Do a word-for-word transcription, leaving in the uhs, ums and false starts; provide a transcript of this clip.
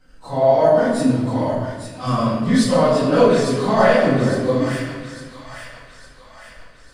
car or renting a car, um, you start to notice the car everywhere.